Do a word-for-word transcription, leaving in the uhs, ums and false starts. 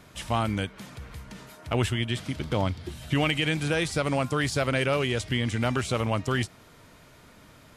It's fun that I wish we could just keep it going. If you want to get in today, seven one three, seven eight zero, E S P N's your number, seven one three